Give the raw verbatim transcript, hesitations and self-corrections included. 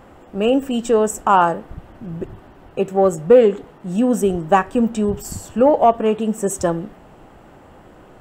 Main features are it was built using vacuum tube slow operating system,